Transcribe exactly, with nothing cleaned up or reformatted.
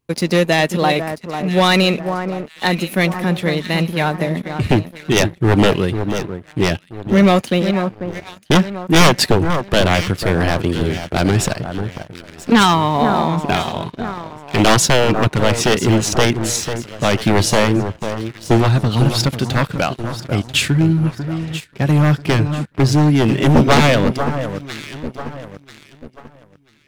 to do that, like one in a different country than the other. Yeah, remotely. Yeah. Remotely. Yeah, no, it's cool. But I prefer having you by my side. No. No. And also, with Alexia in the States, like you were saying, we will have a lot of stuff to talk about. A true Carioca Brazilian in the wild.